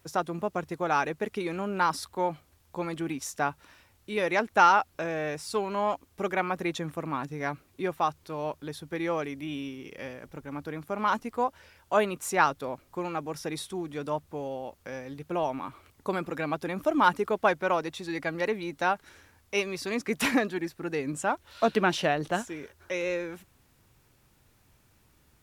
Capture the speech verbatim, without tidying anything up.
stato un po' particolare perché io non nasco come giurista. Io in realtà eh, sono programmatrice informatica. Io ho fatto le superiori di eh, programmatore informatico, ho iniziato con una borsa di studio dopo eh, il diploma come programmatore informatico, poi però ho deciso di cambiare vita e mi sono iscritta in giurisprudenza. Ottima scelta. Sì. E